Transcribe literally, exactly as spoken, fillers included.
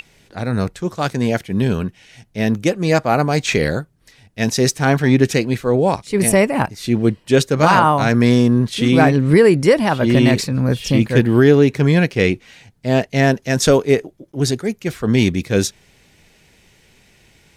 I don't know, two o'clock in the afternoon and get me up out of my chair and say, it's time for you to take me for a walk. She would and say that? She would just about. Wow. I mean, she I really did have she, a connection with Tinker. She could really communicate. And, and, and so it was a great gift for me because